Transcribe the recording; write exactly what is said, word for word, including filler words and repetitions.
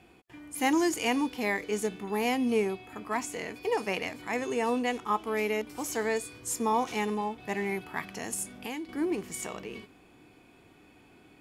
Santa Luz Animal Care is a brand new, progressive, innovative, privately owned and operated, full-service, small animal veterinary practice and grooming facility.